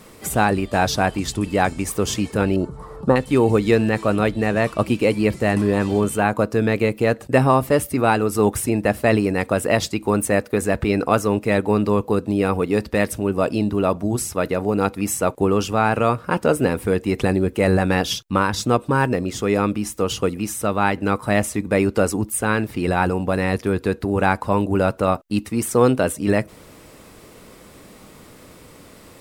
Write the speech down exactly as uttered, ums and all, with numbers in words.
szállítását is tudják biztosítani. Mert jó, hogy jönnek a nagy nevek, akik egyértelműen vonzzák a tömegeket, de ha a fesztiválozók szinte felének az esti koncert közepén azon kell gondolkodnia, hogy öt perc múlva indul a busz vagy a vonat vissza Kolozsvárra, hát az nem föltétlenül kellemes. Másnap már nem is olyan biztos, hogy visszavágynak, ha eszükbe jut az utcán félálomban eltöltött órák hangulata. Itt viszont az illeg